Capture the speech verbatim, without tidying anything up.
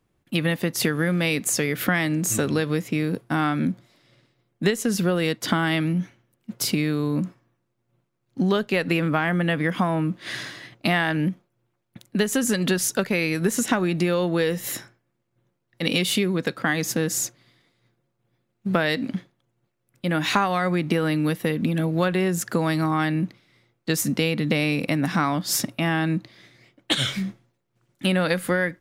even if it's your roommates or your friends mm-hmm. that live with you, um, this is really a time to look at the environment of your home. And this isn't just, okay, this is how we deal with an issue, with a crisis, but, you know, how are we dealing with it? You know, what is going on just day to day in the house? And, you know, if we're